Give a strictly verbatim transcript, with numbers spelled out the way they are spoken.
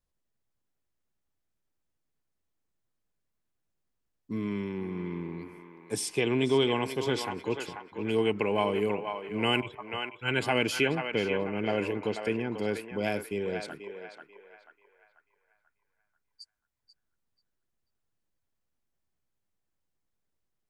Mm, es que el único que conozco es el sancocho, el único que he probado yo. No en, no en esa versión, pero no en la versión costeña, entonces voy a decir el sancocho.